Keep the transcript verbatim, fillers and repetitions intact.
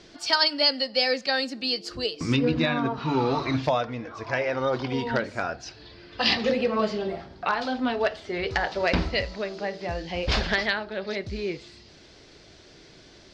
Telling them that there is going to be a twist. Meet me down in the pool in five minutes, okay? And I'll give you your credit cards. Okay, I'm gonna get my wetsuit on now. I left my wetsuit at the wetsuit boarding place the other day, and I now gotta wear this.